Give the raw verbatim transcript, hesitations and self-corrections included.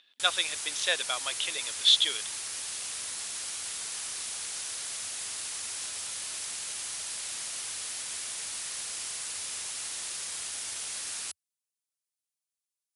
Nothing had been said about my killing of the steward.